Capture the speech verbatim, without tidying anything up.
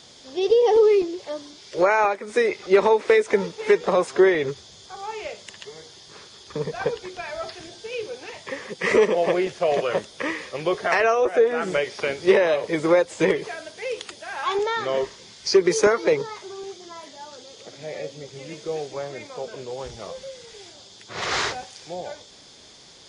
videoing. Um, wow, I can see your whole face can fit the whole screen. How are you? That would be better off in the sea, wouldn't it? What we told him. And look how and also that makes sense. Yeah, well. His wetsuit. Down the beach, is that? No. Should be surfing. Okay, Esme, can you go away and stop annoying her? Come on.